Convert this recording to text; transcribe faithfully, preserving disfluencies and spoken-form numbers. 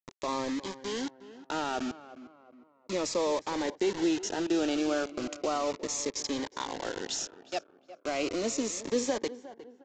fun. Um, you know, so on my big weeks, I'm doing anywhere from twelve to sixteen hours. Yep. Right, and this is this is at the